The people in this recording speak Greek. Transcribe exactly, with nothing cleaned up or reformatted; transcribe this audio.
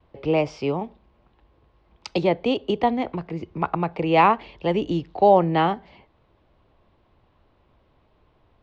πλαίσιο, γιατί ήταν μακρι, μα, μακριά, δηλαδή η εικόνα